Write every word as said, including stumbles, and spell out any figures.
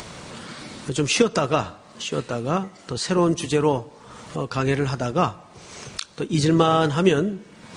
좀 쉬었다가 쉬었다가 또 새로운 주제로 강의를 하다가 또 잊을만 하면